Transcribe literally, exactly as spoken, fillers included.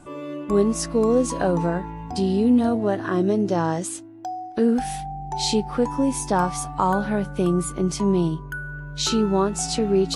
When school is over, do you know what Iman does? Oof! She quickly stuffs all her things into me. She wants to reach